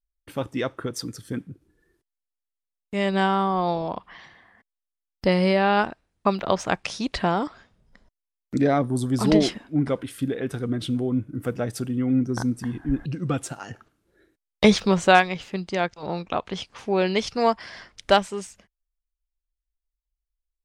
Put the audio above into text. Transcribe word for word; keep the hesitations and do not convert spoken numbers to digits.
einfach die Abkürzung zu finden. Genau. Der Herr kommt aus Akita. Ja, wo sowieso ich, unglaublich viele ältere Menschen wohnen im Vergleich zu den Jungen. Das sind die, die Überzahl. Ich muss sagen, ich finde die Aktion unglaublich cool. Nicht nur, dass es